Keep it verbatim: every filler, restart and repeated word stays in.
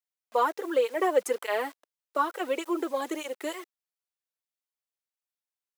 பாத்ரூம்ல என்னடா வச்சிருக்க? பாக்க வெடிகுண்டு மாதிரி இருக்கு.